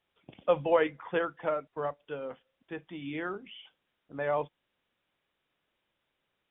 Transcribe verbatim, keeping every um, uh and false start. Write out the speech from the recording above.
avoid clear cut for up to fifty years. And they also